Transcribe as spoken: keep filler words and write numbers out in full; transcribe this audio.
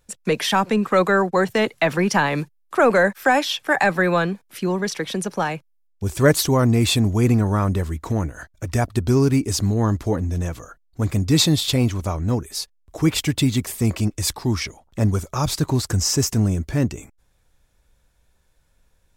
make shopping Kroger worth it every time. Kroger, fresh for everyone. Fuel restrictions apply. With threats to our nation waiting around every corner, adaptability is more important than ever. When conditions change without notice, quick strategic thinking is crucial. And with obstacles consistently impending,